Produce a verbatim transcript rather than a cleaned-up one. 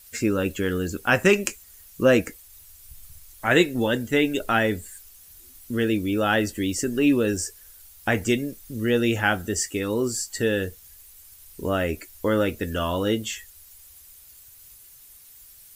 actually like journalism. I think, like, I think one thing I've really realized recently was I didn't really have the skills to, like, or, like, the knowledge